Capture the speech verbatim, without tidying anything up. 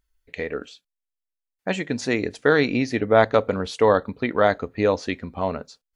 indicators. As you can see, it's very easy to back up and restore a complete rack of P L C components.